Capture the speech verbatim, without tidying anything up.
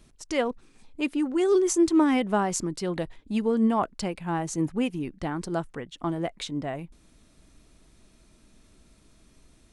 Still, if you will listen to my advice, Matilda, you will not take Hyacinth with you down to Luffbridge on election day.